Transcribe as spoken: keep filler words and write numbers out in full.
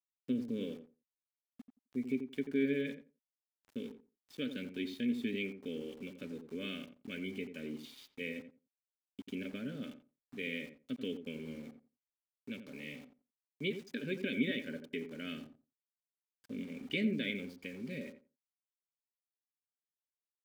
そうそうで結局そうシュワちゃんと一緒に主人公の家族は、まあ、逃げたりしていきながらであとこのなんかねそいつら未来から来てるからその現代の時点で